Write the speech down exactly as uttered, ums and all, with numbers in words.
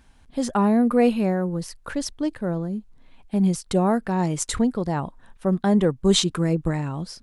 His iron-gray hair was crisply curly, and his dark eyes twinkled out from under bushy gray brows.